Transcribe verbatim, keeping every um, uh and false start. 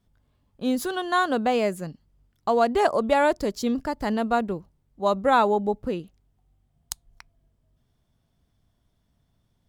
Nsu no n'ano bɛyɛ dzen. Ɔwɔ dɛ obiara tɔ kyim kata ne ba do wɔ bere a wɔbɔ pue.